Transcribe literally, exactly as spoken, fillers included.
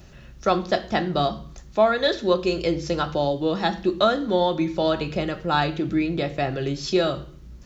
From September, foreigners working in Singapore will have to earn more before they can apply to bring their families here